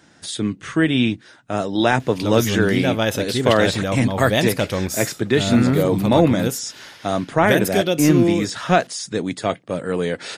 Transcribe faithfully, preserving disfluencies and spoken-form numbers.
some pretty uh, lap of luxury uh, as far as Antarctic expeditions go, moments um, prior to that in these huts that we talked about earlier.